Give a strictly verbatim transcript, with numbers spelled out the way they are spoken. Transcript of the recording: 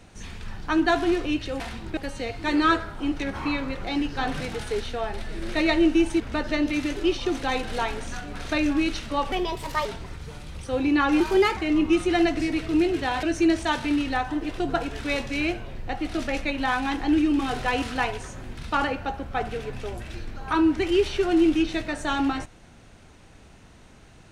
Ang W H O kasi cannot interfere with any country decision. Kaya hindi si, but then they will issue guidelines by which governments abide. So linawin po natin, hindi sila nagre-recommenda, pero sinasabi nila kung ito ba ipwede at ito ba kailangan, ano yung mga guidelines para ipatupad yung ito. Um, the issue, hindi siya kasama